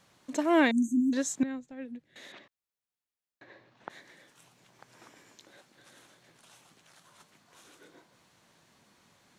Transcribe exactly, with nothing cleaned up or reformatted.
times and just now started.